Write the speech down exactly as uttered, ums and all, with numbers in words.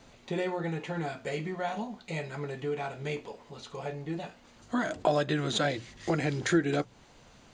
Today we're going to turn a baby rattle, and I'm going to do it out of maple. Let's go ahead and do that. Alright, all I did was I went ahead and trued it up